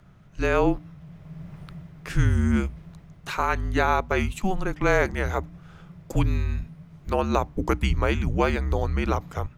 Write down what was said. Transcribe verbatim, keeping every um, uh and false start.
แล้วคือทานยาไปช่วงแรกๆเนี่ยครับคุณนอนหลับปกติไหมหรือว่ายังนอนไม่หลับครับ